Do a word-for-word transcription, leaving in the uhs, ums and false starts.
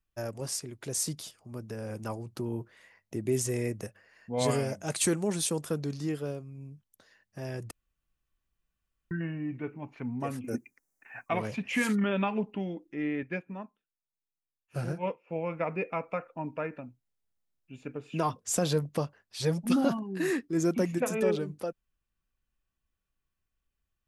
Euh, moi, c'est le classique en mode euh, Naruto, D B Z. Genre, euh, Ouais. actuellement, je suis en train de lire euh, euh, Oui, Death Note, c'est Death Note. magnifique. Alors, Ouais. si tu aimes Naruto et Death Note, faut, Hein. re- faut regarder Attack on Titan. Je sais pas si tu Non, vois. ça, j'aime pas. J'aime pas. Non, Les t'es attaques de titans, sérieux? j'aime pas.